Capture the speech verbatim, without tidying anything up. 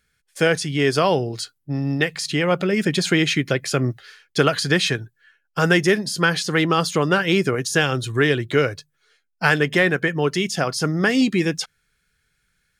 thirty years old next year, I believe. They just reissued like some deluxe edition, and they didn't smash the remaster on that either. It sounds really good. And again, a bit more detailed. So maybe the t-